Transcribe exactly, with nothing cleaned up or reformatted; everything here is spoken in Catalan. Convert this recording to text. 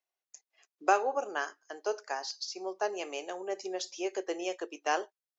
Va governar, en tot cas, simultàniament a una dinastia que tenia capital